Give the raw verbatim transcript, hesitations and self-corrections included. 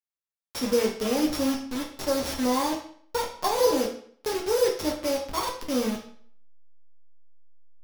Their dancing feet so small, but oh, the roots of their costumes.